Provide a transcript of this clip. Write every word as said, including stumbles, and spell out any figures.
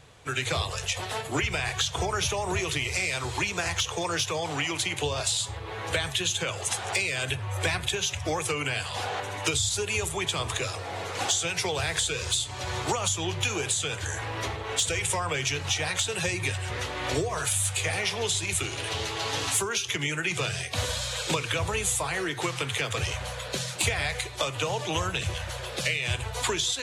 College. RE/MAX Cornerstone Realty and RE/MAX Cornerstone Realty Plus. Baptist Health and Baptist Ortho Now. The City of Wetumpka. Central Access. Russell Do-It Center. State Farm Agent Jackson Hagan. Wharf Casual Seafood. First Community Bank. Montgomery Fire Equipment Company. C A C Adult Learning. And Precision.